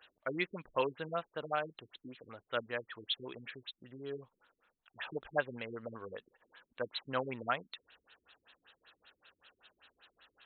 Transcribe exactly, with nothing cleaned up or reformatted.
Are you composed enough tonight to speak on the subject which so interested you? I hope heaven may remember it. That snowy night?